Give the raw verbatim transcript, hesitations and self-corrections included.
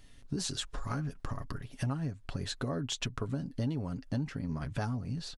This is private property, and I have placed guards to prevent anyone entering my valleys.